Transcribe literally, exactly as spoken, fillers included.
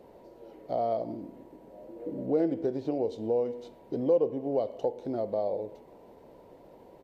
Um, when the petition was launched, a lot of people were talking about